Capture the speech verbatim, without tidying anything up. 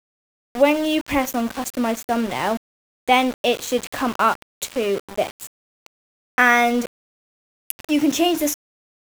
when you press on customize thumbnail, then it should come up to this. And you can change this